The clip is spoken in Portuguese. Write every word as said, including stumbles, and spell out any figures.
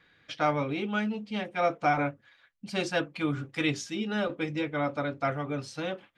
Estava ali, mas não tinha aquela tara. Não sei se é porque eu cresci, né? Eu perdi aquela tara de estar jogando sempre.